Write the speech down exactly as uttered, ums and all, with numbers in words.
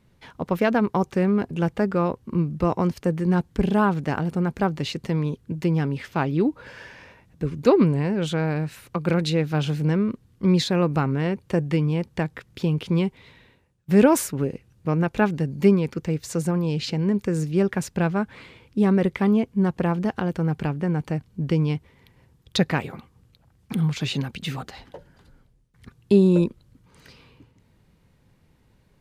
Opowiadam o tym dlatego, bo on wtedy naprawdę, ale to naprawdę się tymi dyniami chwalił. Był dumny, że w ogrodzie warzywnym Michelle Obamy te dynie tak pięknie wyrosły, bo naprawdę dynie tutaj w sezonie jesiennym to jest wielka sprawa i Amerykanie naprawdę, ale to naprawdę na te dynie czekają. No, muszę się napić wody. I